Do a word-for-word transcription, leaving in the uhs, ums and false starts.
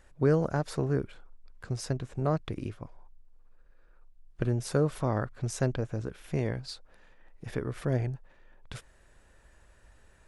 Will absolute consenteth not to evil, but in so far consenteth as it fears, if it refrain, to